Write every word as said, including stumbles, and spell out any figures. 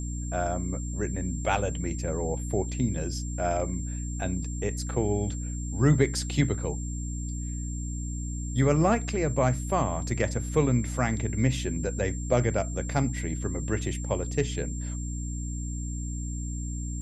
um, written in ballad meter or fourteeners, um, and it's called Rubik's Cubicle. You are likelier by far to get a full and frank admission that they've buggered up the country from a British politician,